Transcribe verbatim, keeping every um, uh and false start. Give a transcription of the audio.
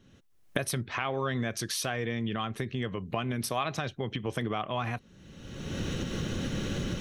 That's empowering. That's exciting. You know, I'm thinking of abundance. A lot of times when people think about, oh, I have